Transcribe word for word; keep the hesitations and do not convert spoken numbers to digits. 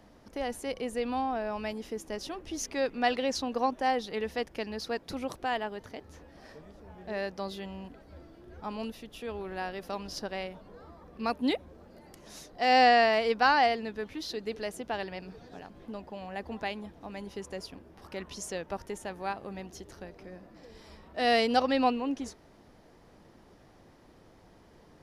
assez aisément euh, en manifestation, puisque malgré son grand âge et le fait qu'elle ne soit toujours pas à la retraite, euh, dans une, un monde futur où la réforme serait maintenue, euh, et ben, elle ne peut plus se déplacer par elle-même. Voilà. Donc on l'accompagne en manifestation pour qu'elle puisse porter sa voix au même titre que euh, énormément de monde qui sont